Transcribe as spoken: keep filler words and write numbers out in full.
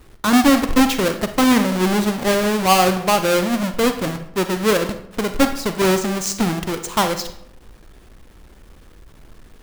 On board the Patriot, the firemen were using oil, lard, butter, and even bacon with the wood for the purpose of raising the steam to its highest